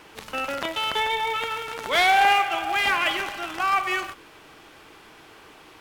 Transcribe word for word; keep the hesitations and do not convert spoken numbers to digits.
Well, the way I used to love you,